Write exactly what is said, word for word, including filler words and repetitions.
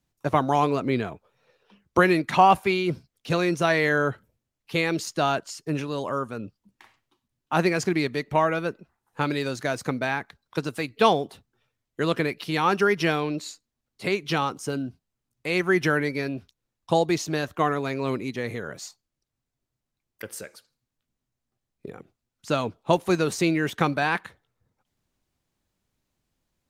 If I'm wrong, let me know. Brendan Coffey, Killian Zaire, Cam Stutz, and Jalil Irvin. I think that's going to be a big part of it. How many of those guys come back? Because if they don't, you're looking at Keandre Jones, Tate Johnson, Avery Jernigan, Colby Smith, Garner Langlow, and E J Harris. That's six. Yeah. So hopefully those seniors come back.